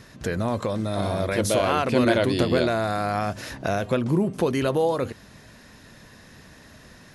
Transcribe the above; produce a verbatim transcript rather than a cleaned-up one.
no? Con oh, Renzo Arbor e tutta quella uh, quel gruppo di lavoro